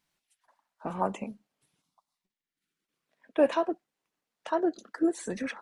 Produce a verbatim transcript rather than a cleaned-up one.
很好听。对，他的他的歌词就是